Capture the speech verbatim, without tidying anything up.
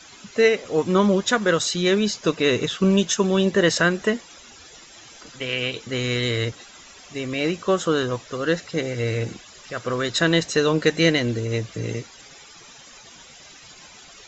Te- o no muchas, pero sí he visto que es un nicho muy interesante de, de, de médicos o de doctores que, que aprovechan este don que tienen de, de